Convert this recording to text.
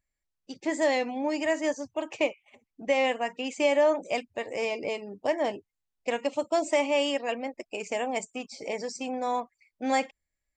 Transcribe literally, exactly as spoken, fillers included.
y que se ven muy graciosos porque de verdad que hicieron el, per- el, el- bueno, el, creo que fue con C G I realmente que hicieron Stitch, eso sí no, no hay